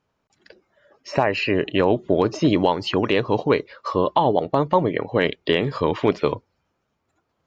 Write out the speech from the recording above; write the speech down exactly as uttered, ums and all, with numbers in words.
赛事由国际网球联合会和澳网官方委员会联合负责。